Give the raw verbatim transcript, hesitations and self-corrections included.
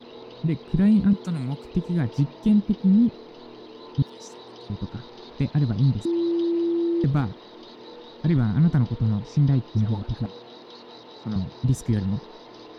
で、クライアントの目的が実験的にインストとかであればいいんです。でば、あるいはあなたのことの信頼値の方が高い。そのリスクよりも。